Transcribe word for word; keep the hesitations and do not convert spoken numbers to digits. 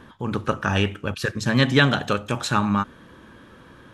untuk terkait website. Misalnya dia nggak cocok sama